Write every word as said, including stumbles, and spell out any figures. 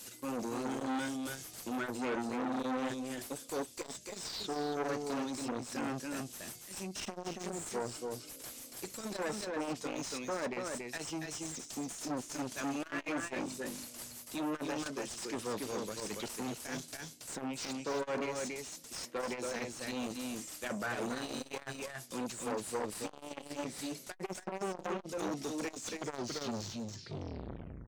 Uma, uma violinha, qualquer pessoa que nos encanta, a gente chama de avó. E quando elas contam histórias, a gente se encanta mais ainda. E uma das coisas que vovó gosta de contar são histórias, histórias assim da Bahia, onde vovó vive, parecendo um mundo preto.